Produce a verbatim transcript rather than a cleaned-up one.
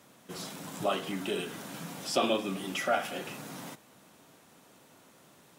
like you did, some of them in traffic.